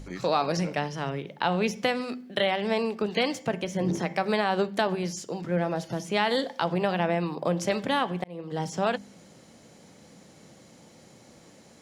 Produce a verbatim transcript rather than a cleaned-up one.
Uau, doncs encara s'avui. Avui estem realment contents perquè sense cap mena de dubte avui és un programa especial. Avui no gravem on sempre, avui tenim la sort